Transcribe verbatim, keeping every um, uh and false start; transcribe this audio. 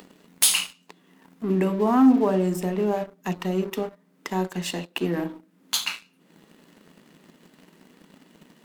Mdogo wangu aliyezaliwa ataitwa Taka Shakira.